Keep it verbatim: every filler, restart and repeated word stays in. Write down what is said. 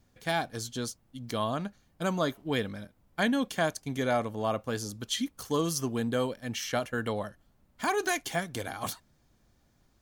cat is just gone. And I'm like, wait a minute. I know cats can get out of a lot of places, but she closed the window and shut her door. How did that cat get out?